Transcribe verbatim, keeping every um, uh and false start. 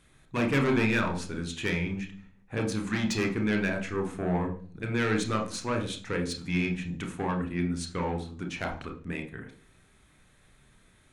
Like everything else that has changed, heads have retaken their natural form, and there is not the slightest trace of the ancient deformity in the skulls of the chaplet makers.